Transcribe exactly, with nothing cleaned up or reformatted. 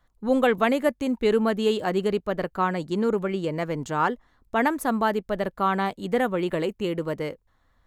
உங்கள் வணிகத்தின் பெறுமதியை அதிகரிப்பதற்கான இன்னொரு வழி என்னவென்றால், பணம் சம்பாதிப்பதற்கான இதர வழிகளைத் தேடுவது.